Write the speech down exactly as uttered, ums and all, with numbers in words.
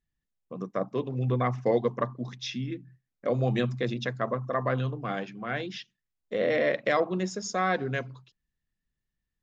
Quando está todo mundo na folga para curtir, é o momento que a gente acaba trabalhando mais. Mas é, é algo necessário, né? Porque